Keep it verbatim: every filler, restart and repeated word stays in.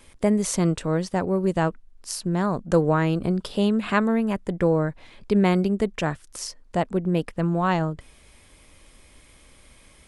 Then the centaurs that were without smelled the wine and came hammering at the door, demanding the draughts that would make them wild.